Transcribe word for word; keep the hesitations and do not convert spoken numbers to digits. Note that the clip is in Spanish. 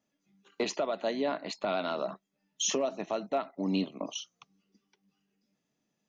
Esta batalla está ganada, solo hace falta unirnos.